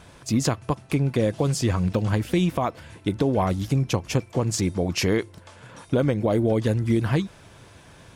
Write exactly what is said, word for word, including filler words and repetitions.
指責北京嘅軍事行動係非法，亦都話已經作出軍事部署。兩名維和人員喺